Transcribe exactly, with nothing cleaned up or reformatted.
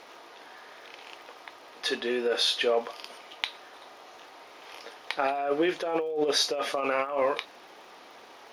to do this job. Uh, we've done all the stuff on our